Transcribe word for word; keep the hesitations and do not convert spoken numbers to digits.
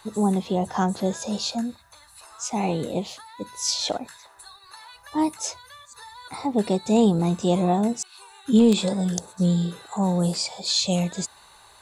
one of your conversation. Sorry if it's short. But have a good day, my dear Rose. Usually we always share the